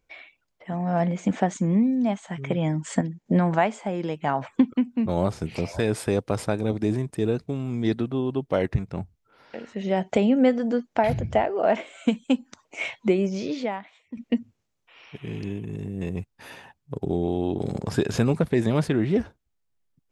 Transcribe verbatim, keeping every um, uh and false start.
Então eu olho assim e falo assim, hum, essa criança não vai sair legal. Nossa, então você, você ia passar a gravidez inteira com medo do, do parto, então. Eu já tenho medo do parto até agora, desde já. É, o... Você, você nunca fez nenhuma cirurgia?